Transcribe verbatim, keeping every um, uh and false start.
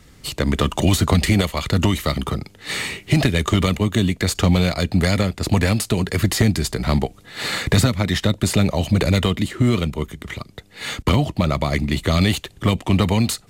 damit dort große Containerfrachter durchfahren können. Hinter der Köbernbrücke liegt das Terminal Altenwerder, das modernste und effizienteste in Hamburg. Deshalb hat die Stadt bislang auch mit einer deutlich höheren Brücke geplant. Braucht man aber eigentlich gar nicht, glaubt Gunter Bons,